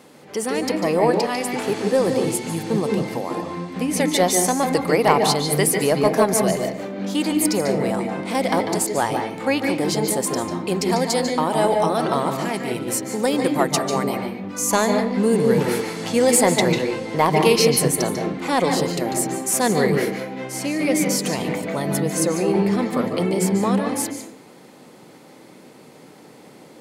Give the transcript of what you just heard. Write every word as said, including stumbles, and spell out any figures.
Designed to prioritize the capabilities you've been looking for. These are just some of the great options this vehicle comes with. Heated steering wheel, head-up display, pre-collision system, intelligent auto on-off high beams, lane departure warning, sun, moon roof, keyless entry, navigation system, paddle shifters, sunroof. Serious strength blends with serene comfort in this modern